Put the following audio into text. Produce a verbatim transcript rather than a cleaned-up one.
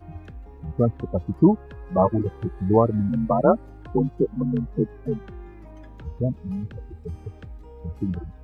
Setelah itu barulah keluar mengembara untuk menuntut ilmu. Dan ini satu contoh penting